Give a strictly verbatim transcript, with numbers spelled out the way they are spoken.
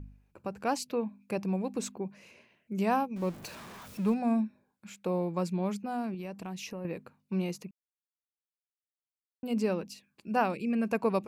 к подкасту, к этому выпуску. Я вот думаю, что, возможно, я транс-человек. У меня есть такие... Что мне делать? Да, именно такой вопрос